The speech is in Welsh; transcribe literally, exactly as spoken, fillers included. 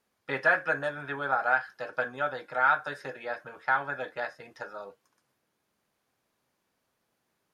Bedair blynedd yn ddiweddarach, derbyniodd ei gradd doethuriaeth mewn llawfeddygaeth ddeintyddol.